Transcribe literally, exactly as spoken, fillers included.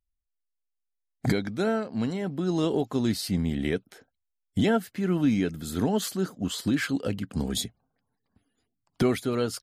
Когда мне было около семи лет, я впервые от взрослых услышал о гипнозе. То, что рассказывают,